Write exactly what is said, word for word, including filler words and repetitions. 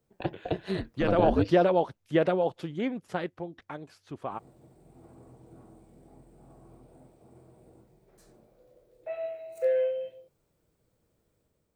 Die hat, aber auch, die, hat aber auch, die hat aber auch zu jedem Zeitpunkt Angst zu verarbeiten.